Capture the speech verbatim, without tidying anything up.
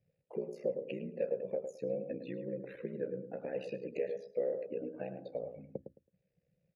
Kurz vor Beginn der Operation Enduring Freedom erreichte die Gettysburg ihren Heimathafen.